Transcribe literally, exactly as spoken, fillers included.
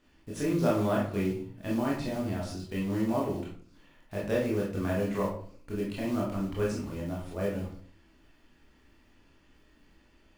It seems unlikely, and my townhouse is being remodeled. At that he let the matter drop, but it came up unpleasantly enough later.